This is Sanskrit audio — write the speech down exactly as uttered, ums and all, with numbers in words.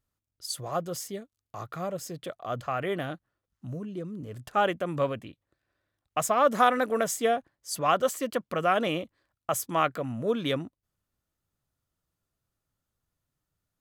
स्वादस्य, आकारस्य च आधारेण मूल्यं निर्धारितं भवति, असाधारणगुणस्य, स्वादस्य च प्रदाने अस्माकं मूल्यं